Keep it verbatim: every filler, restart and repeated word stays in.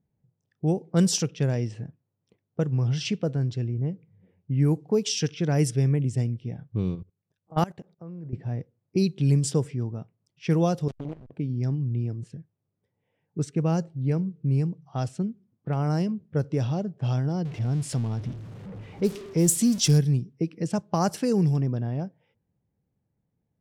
वो अनस्ट्रक्चराइज है, पर महर्षि पतंजलि ने योग को एक स्ट्रक्चराइज वे में डिजाइन किया। आठ अंग दिखाए, एट लिम्स ऑफ योगा। शुरुआत होती है आपके यम नियम से, उसके बाद यम नियम आसन प्राणायाम प्रत्याहार धारणा ध्यान समाधि। एक ऐसी जर्नी, एक ऐसा पाथवे उन्होंने बनाया